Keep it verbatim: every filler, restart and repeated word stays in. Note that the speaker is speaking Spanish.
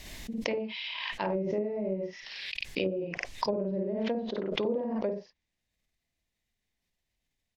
A veces eh, conocer la infraestructura, pues